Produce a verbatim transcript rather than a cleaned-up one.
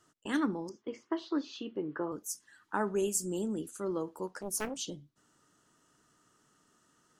Animals, especially sheep and goats, are raised mainly for local consumption.